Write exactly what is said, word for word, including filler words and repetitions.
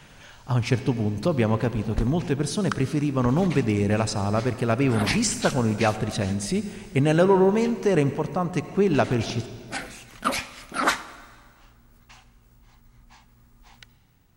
A un certo punto abbiamo capito che molte persone preferivano non vedere la sala perché l'avevano vista con gli altri sensi e nella loro mente era importante quella percezione.